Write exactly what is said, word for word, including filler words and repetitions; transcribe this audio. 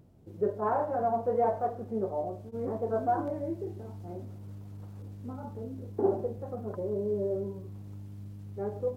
de pages, alors on faisait après toute une ronde. Oui. Hein, c'est pas ça? Oui, oui, c'est ça. Oui. Je me rappelle. C'est ça qu'on faisait. Euh,